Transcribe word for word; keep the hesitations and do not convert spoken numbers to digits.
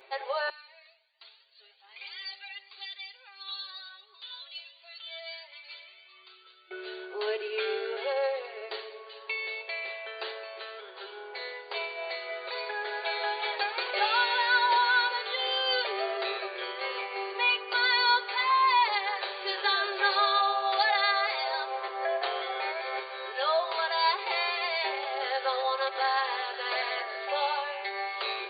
at work. So if I ever said it wrong, won't you forget what you heard? All I wanna do is make my own path, 'cause I know what I am, know what I have. I wanna buy that car.